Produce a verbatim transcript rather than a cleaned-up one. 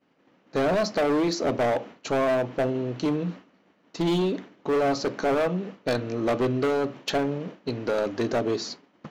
There are stories about Chua Phung Kim, T Kulasekaram and Lavender Chang in the database.